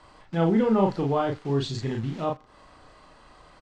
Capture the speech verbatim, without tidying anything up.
Now we don't know if the y-force is going to be up